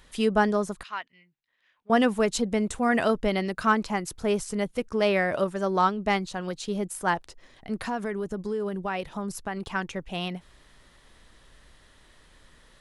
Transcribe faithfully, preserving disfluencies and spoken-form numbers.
few bundles of cotton, one of which had been torn open and the contents placed in a thick layer over the long bench on which he had slept, and covered with a blue and white homespun counterpane.